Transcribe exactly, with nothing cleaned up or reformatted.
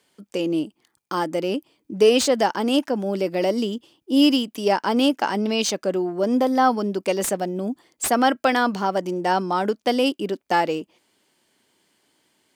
ಆದರೆ ದೇಶದ ಅನೇಕ ಮೂಲೆಗಳಲ್ಲಿ ಈ ರೀತಿಯ ಅನೇಕ ಅನ್ವೇಷಕರು ಒಂದಲ್ಲ ಒಂದು ಕೆಲಸವನ್ನು ಸಮರ್ಪಣಾ ಭಾವದಿಂದ ಮಾಡುತ್ತಲೇ ಇರುತ್ತಾರೆ.